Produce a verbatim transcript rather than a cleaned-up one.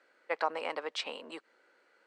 on the end of a chain. You